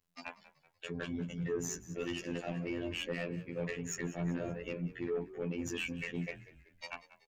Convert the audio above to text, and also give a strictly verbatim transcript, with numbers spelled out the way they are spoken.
Tumidides berichtet an deren Chef über den Zylinder im Peloponnesischen Krieg.